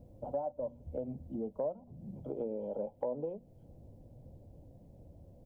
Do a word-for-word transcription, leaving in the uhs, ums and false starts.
Datos en IDECON, eh, responde.